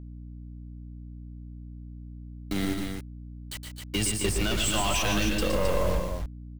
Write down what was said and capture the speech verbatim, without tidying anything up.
يثبت نفسه عشان انت اه